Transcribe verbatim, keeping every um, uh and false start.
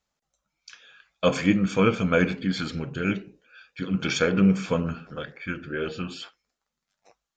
Auf jeden Fall vermeidet dieses Modell die Unterscheidung von "markiert" vs.